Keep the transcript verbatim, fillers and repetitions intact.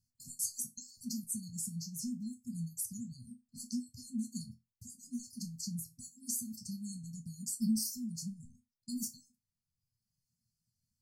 Essentials you won't find at Spiderware, like no pay method, premium package options, battery safe Italian leather bags, and so much more. And this